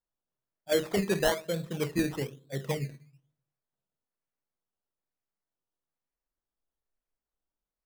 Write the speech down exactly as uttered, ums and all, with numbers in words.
I'll stick to that fence in the future, I think.